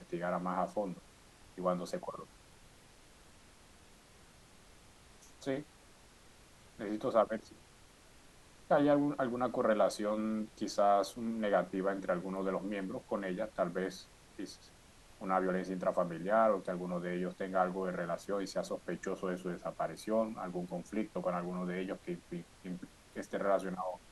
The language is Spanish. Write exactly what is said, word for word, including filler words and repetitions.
investigara más a fondo. Y cuando se coló. Sí, necesito saber si hay algún, alguna correlación quizás negativa entre algunos de los miembros con ella, tal vez una violencia intrafamiliar o que alguno de ellos tenga algo de relación y sea sospechoso de su desaparición, algún conflicto con alguno de ellos que, que, que esté relacionado